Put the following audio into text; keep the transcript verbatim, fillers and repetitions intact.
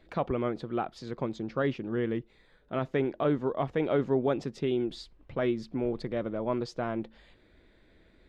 couple of moments of lapses of concentration, really. And I think over, I think overall, once a team plays more together, they'll understand